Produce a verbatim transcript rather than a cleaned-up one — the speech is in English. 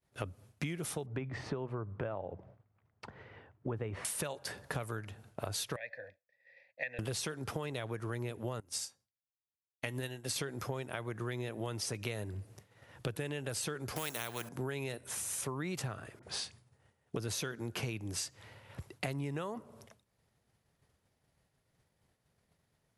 a beautiful big silver bell with a felt-covered uh, striker. And at a certain point, I would ring it once. And then at a certain point, I would ring it once again. But then at a certain point, I would ring it three times with a certain cadence. And you know,